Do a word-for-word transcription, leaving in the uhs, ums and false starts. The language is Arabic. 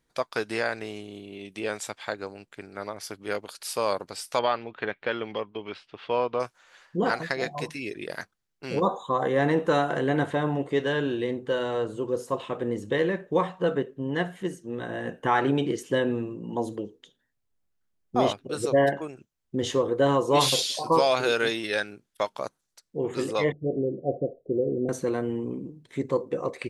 أعتقد يعني دي أنسب حاجة ممكن إن أنا أصف بيها باختصار، بس طبعا ممكن أتكلم برضو باستفاضة عن لا، حاجات كتير يعني. مم. واضحة. يعني انت اللي انا فاهمه كده، اللي انت الزوجة الصالحة بالنسبة لك واحدة بتنفذ م- تعاليم الاسلام مظبوط، مش اه بالظبط، واخداها تكون مش واخداها ظاهر مش فقط. ظاهريا فقط. وفي بالظبط. الاخر للاسف تلاقي مثلا في تطبيقات